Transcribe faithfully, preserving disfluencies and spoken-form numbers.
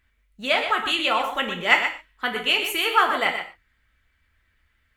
ஏன்பா TV off பண்ணீங்க? அந்த கேம் சேவ் ஆகல.